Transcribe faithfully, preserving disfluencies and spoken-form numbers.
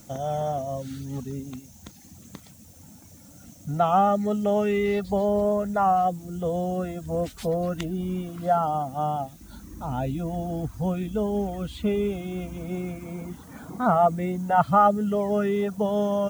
আমরে। নাম লইব নাম লইব করিয়া আয়ু হইল শেষ, আমি নাম লইব